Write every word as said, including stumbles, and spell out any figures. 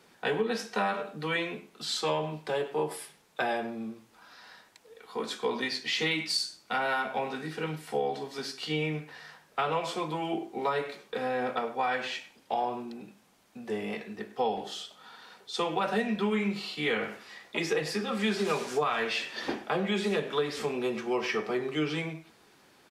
I will start doing some type of um, how it's called this shades uh, on the different folds of the skin, and also do like uh, a wash on the the paws. So what I'm doing here is, instead of using a wash, I'm using a glaze from Games Workshop. I'm using